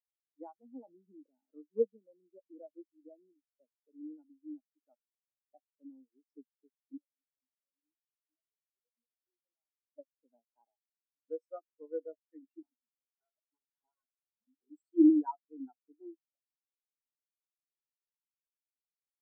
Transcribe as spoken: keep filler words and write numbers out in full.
Žádného labířníka rozhodně nemůže urazit jídelní lístek, který nabízí například pečenou husičku s pečové karé. Zestav poveda střenčí. Musíme jádry na sebou.